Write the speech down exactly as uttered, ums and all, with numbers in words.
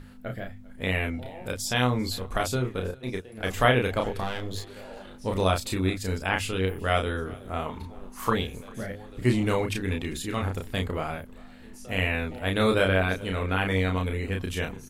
Okay. And that sounds oppressive, but I think it, I tried it a couple times over the last two weeks, and it's actually rather um, freeing. Right. Because you know what you're going to do, so you don't have to think about it. And I know that at, you know, nine a.m. I'm going to hit the gym.